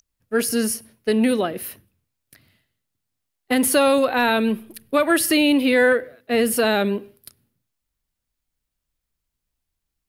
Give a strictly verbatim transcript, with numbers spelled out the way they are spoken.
versus the new life. And so um, what we're seeing here is um,